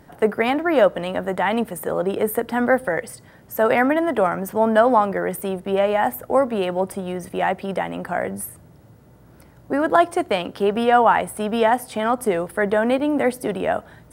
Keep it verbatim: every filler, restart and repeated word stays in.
The grand reopening of the dining facility is September first, so airmen in the dorms will no longer receive B A S or be able to use V I P dining cards. We would like to thank K B O I C B S Channel two for donating their studio